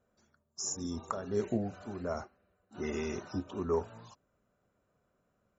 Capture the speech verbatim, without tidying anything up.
siqale ukucula umculo